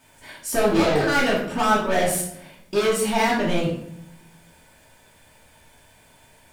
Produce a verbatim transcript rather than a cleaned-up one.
So what yes. kind of progress is happening